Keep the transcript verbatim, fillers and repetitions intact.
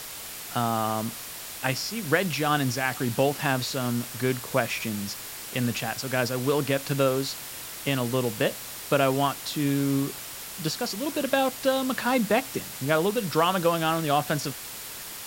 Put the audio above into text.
Um, I see Red John and Zachary both have some good questions in the chat. So, guys, I will get to those in a little bit, but I want to discuss a little bit about uh, Mekhi Becton. We got a little bit of drama going on on the offensive